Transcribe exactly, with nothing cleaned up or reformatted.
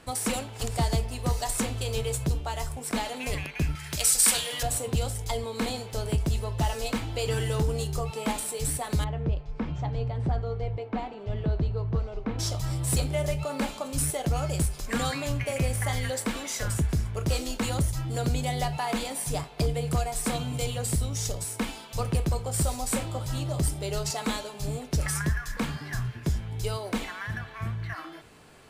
emoción en cada equivocación. ¿Quién eres tú para juzgarme? Eso solo lo hace Dios al momento de equivocarme, pero lo único que hace es amarme. Ya me he cansado de pecar y no lo digo con orgullo. Siempre reconozco mis errores, no me interesan los tuyos, porque mi Dios no mira en la apariencia, Él ve el corazón de los suyos. Porque pocos somos escogidos, pero llamados muchos. Yo